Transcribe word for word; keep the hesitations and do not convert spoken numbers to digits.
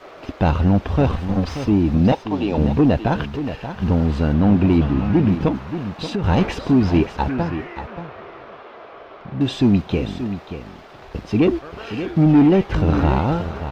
par l'empereur français Napoléon Bonaparte dans un anglais de débutant sera exposé à Paris de ce week-end. Une lettre rare